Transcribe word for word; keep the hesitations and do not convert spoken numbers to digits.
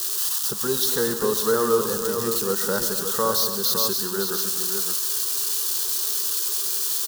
The bridge carried both railroad and vehicular traffic across the Mississippi River.